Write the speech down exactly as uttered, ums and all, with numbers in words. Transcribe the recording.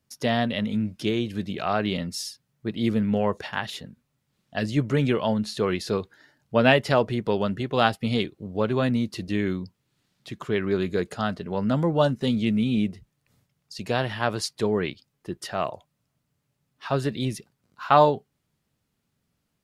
stand and engage with the audience with even more passion as you bring your own story. So when I tell people, when people ask me, hey, what do I need to do to create really good content? Well, number one thing you need is you got to have a story to tell. How's it easy? How